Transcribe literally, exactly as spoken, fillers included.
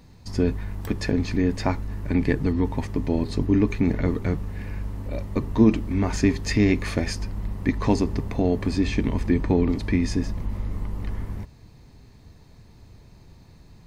to potentially attack and get the rook off the board. So we're looking at a, a, a good massive take fest because of the poor position of the opponent's pieces.